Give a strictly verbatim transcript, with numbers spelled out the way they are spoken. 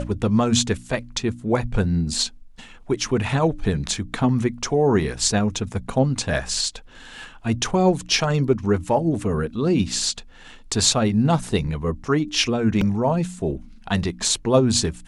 with the most effective weapons, which would help him to come victorious out of the contest. A twelve-chambered revolver at least, to say nothing of a breech-loading rifle and explosive